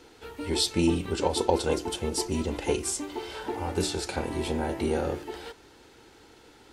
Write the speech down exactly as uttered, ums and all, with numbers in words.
your speed, which also alternates between speed and pace. Uh, this just kind of gives you an idea of